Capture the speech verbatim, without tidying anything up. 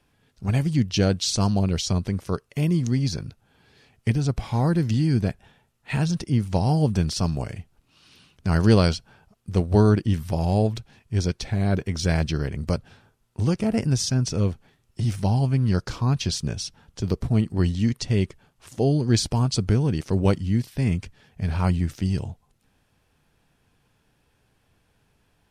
Whenever you judge someone or something for any reason, it is a part of you that hasn't evolved in some way. Now, I realize the word evolved is a tad exaggerating, but look at it in the sense of evolving your consciousness to the point where you take full responsibility for what you think and how you feel.